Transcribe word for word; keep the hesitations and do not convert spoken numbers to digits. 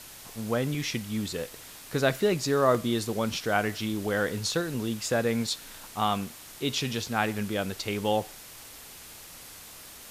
when you should use it. Because I feel like zero R B is the one strategy where in certain league settings, um, it should just not even be on the table.